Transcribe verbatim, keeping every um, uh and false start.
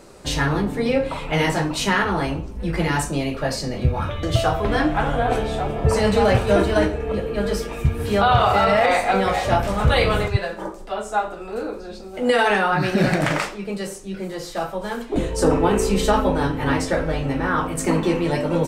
channeling for you, and as I'm channeling, you can ask me any question that you want. And shuffle them. I don't know how to shuffle. So you'll do like you'll do like you'll, you'll just feel oh, like this, okay, and okay. you'll shuffle them. I thought you wanted me to bust out the moves or something. No, no. I mean, you, you can just you can just shuffle them. So once you shuffle them, and I start laying them out, it's going to give me like a little